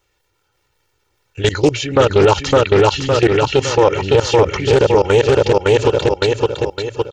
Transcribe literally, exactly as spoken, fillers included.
Les groupes humains de l'article utilisaient toutefois une version plus élaborée,